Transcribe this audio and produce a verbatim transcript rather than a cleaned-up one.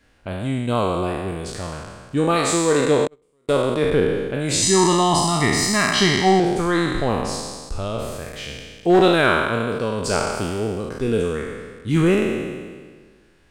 and you know a late winner's coming. Your mate's already got double dipper, and you steal the last nugget, snatching all three points. Perfection. Order now, and McDonald's app for your delivery. You in?